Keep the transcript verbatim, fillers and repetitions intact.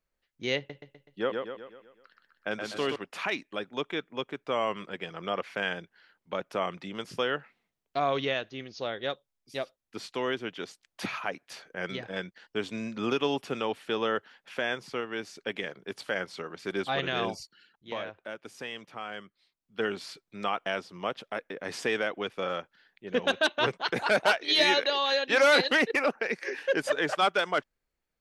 Yeah. Yep. Yep. And the stories were tight. Like look at look at um again, I'm not a fan, but um Demon Slayer. Oh yeah, Demon Slayer. Yep. Yep. The stories are just tight and Yeah. and there's n- little to no filler. Fan service, again, it's fan service. It is I what it know. is. But Yeah. at the same time, there's not as much. I I say that with a, you know, with with you Yeah, no, I you know what understand. I mean? Like it's it's not that much.